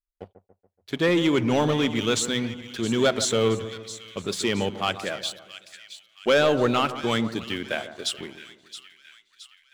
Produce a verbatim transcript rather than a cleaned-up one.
Today you would normally be listening to a new episode of the C M O Podcast. Well, we're not going to do that this week.